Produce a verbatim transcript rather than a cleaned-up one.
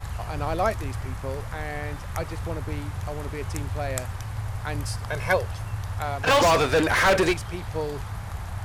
And I like these people, and I just want to be. I want to be a team player, and and help um, rather than how do these people